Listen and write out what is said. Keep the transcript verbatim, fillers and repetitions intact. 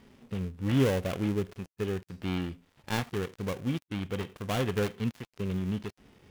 anything real that we would consider to be accurate to what we see, but it provided a very interesting and unique